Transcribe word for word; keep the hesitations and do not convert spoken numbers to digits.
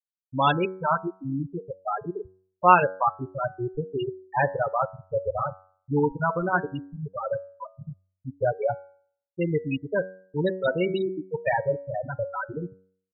मानेक शॉ की उन्नीस सौ सैंतालीस में भारत पाकिस्तान युद्ध से हैदराबाद के दौरान योजना बनाने की मुबारक किया गया ते नतीजतन उन्हें कदे भी एक पैदल फैलना बता दिया।